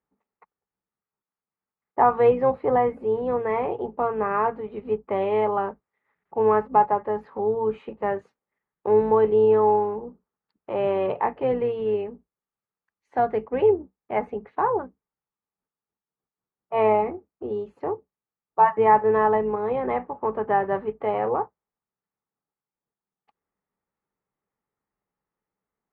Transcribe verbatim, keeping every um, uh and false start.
Talvez um filezinho, né, empanado de vitela, com as batatas rústicas, um molhinho, é, aquele salted cream, é assim que fala? É, isso. Baseado na Alemanha, né, por conta da, da vitela.